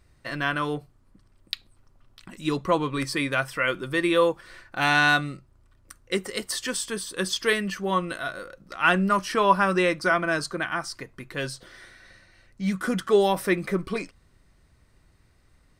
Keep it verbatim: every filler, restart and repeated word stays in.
and I know you'll probably see that throughout the video. Um, it, it's just a, a strange one. Uh, I'm not sure how the examiner is going to ask it, because you could go off in complete